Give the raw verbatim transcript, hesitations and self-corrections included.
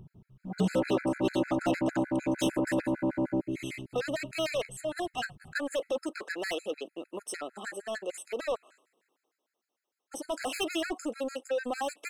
もちろんはずなんですけど、私なんかヘビを首にこう回して